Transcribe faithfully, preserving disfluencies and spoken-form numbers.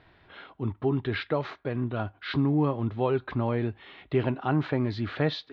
und bunte Stoffbänder, Schnur und Wollknäuel, deren Anfänge sie fest